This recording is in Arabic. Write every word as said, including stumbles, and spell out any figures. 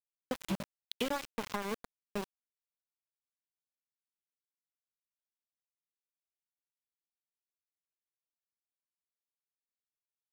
إيه رأيك في